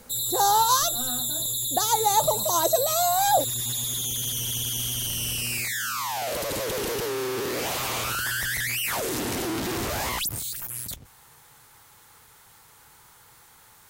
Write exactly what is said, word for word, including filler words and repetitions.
ชอบได้แล้วเขาขอฉันแล้ว